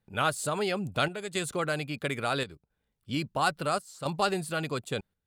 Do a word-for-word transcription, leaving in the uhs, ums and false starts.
నా సమయం దండగ చేసుకోడానికి ఇక్కడికి రాలేదు! ఈ పాత్ర సంపాదించడానికి వచ్చాను.